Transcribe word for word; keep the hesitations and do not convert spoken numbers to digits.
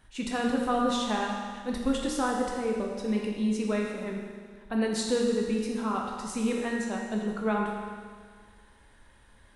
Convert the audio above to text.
She turned her father's chair and pushed aside the table to make an easy way for him, and then stood with a beating heart to see him enter and look around.